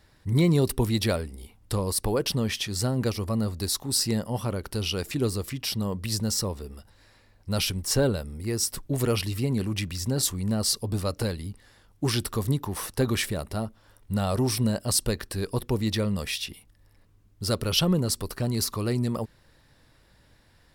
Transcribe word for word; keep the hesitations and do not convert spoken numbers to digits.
Nie nieodpowiedzialni to społeczność zaangażowana w dyskusję o charakterze filozoficzno-biznesowym. Naszym celem jest uwrażliwienie ludzi biznesu i nas, obywateli, użytkowników tego świata, na różne aspekty odpowiedzialności. Zapraszamy na spotkanie z kolejnym